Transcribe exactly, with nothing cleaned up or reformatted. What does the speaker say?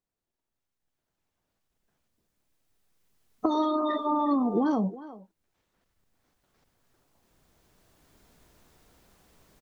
哦，哇哦，